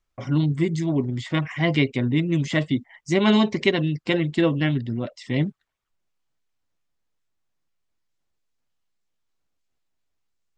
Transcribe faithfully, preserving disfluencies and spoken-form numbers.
اروح لهم فيديو واللي مش فاهم حاجه يكلمني ومش عارف ايه، زي ما انا وانت كده بنتكلم كده وبنعمل دلوقتي، فاهم؟